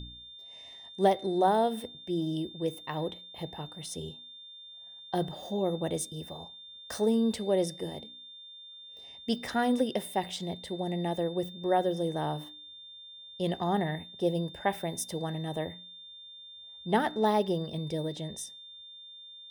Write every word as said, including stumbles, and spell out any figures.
Let love be without hypocrisy. Abhor what is evil. Cling to what is good. Be kindly affectionate to one another with brotherly love, in honor giving preference to one another, not lagging in diligence,